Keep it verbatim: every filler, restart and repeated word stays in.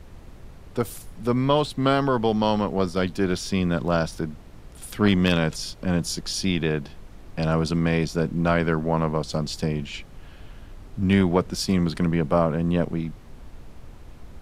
the the most memorable moment was I did a scene that lasted three minutes and it succeeded, and I was amazed that neither one of us on stage knew what the scene was going to be about, and yet we